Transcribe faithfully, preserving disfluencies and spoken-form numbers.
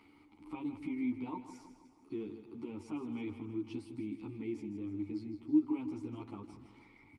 Fighting Fury belts, uh, the Silent Megaphone would just be amazing there, because it would grant us the knockouts.